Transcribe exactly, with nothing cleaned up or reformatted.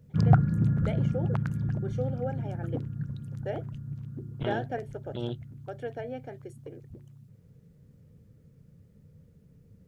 باقي شغل والشغل هو اللي هيعلمك. اوكي، ده كانت في فترة فترة تانية كان تيستنج.